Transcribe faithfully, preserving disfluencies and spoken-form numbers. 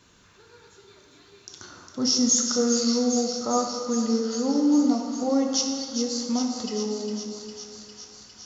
очень скажу как полежу на коечке не смотрю